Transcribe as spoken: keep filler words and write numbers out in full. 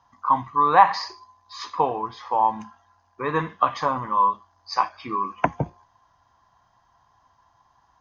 Complex spores form within a terminal saccule.